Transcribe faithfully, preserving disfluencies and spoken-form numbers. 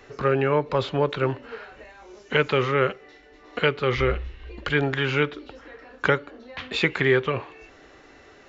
про него посмотрим. Это же, это же принадлежит как секрету.